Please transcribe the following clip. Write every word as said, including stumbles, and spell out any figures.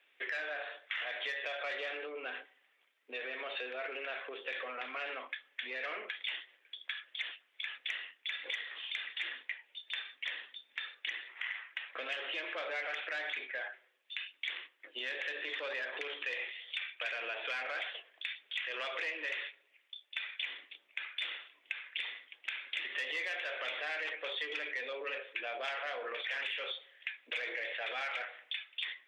Aquí está fallando una. Debemos de darle un ajuste con la mano. ¿Vieron? Con el tiempo agarras práctica. Y este tipo de ajuste para las barras te lo aprendes. Si te llegas a pasar, es posible que dobles la barra o los ganchos regresabarras.